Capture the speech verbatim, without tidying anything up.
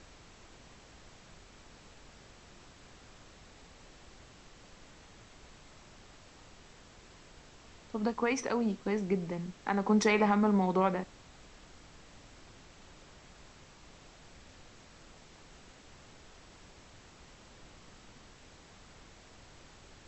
طب ده كويس قوي، كويس جدا. انا كنت شايله هم الموضوع ده.